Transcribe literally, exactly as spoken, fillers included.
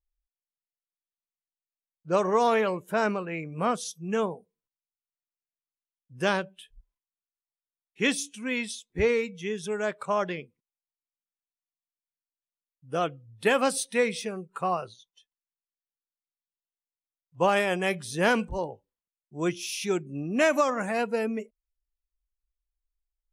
The royal family must know that history's page is recording the devastation caused by an example which should never have